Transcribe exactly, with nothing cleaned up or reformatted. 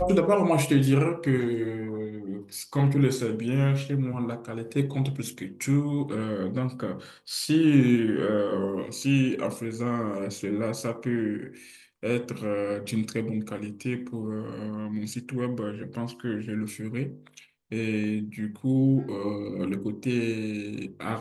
Tout d'abord, moi, je te dirais que, comme tu le sais bien, chez moi, la qualité compte plus que tout. Euh, donc, euh, si, euh, si en faisant euh, cela, ça peut être euh, d'une très bonne qualité pour euh, mon site web, je pense que je le ferai. Et du coup, euh, le côté